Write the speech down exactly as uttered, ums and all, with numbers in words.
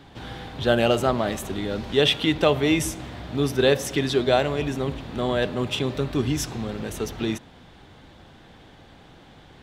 janelas a mais, tá ligado? E acho que talvez nos drafts que eles jogaram, eles não, não, não tinham tanto risco, mano, nessas plays.